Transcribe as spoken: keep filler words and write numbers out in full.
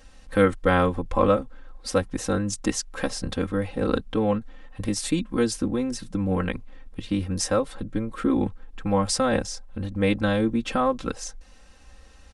Curved brow of Apollo was like the sun's disk crescent over a hill at dawn, and his feet were as the wings of the morning, but he himself had been cruel to Marsyas, and had made Niobe childless.